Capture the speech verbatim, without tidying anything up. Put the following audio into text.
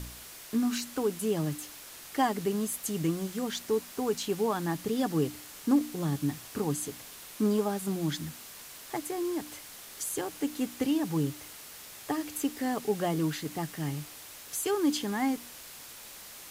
Но что делать? Как донести до нее, что то, чего она требует, ну ладно, просит, невозможно. Хотя нет, все-таки требует. Тактика у Галюши такая. Все начинает